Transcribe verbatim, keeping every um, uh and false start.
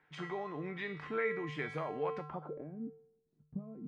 즐거운 웅진 플레이 도시에서 워터파크 앤 스파